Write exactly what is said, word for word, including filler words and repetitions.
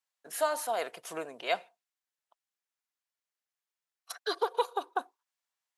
스와스와 이렇게 부르는 게요?